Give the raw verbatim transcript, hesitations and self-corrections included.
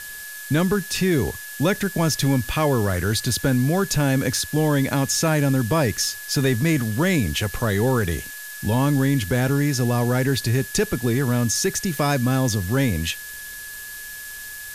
Number two, Lectric wants to empower riders to spend more time exploring outside on their bikes, so they've made range a priority. Long-range batteries allow riders to hit typically around sixty-five miles of range,